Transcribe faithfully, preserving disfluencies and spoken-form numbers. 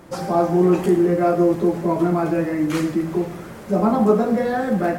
Fast bowler खेलने का तो तो प्रॉब्लम आ जाएगा इंडियन टीम को। ज़माना बदल गया है, बैट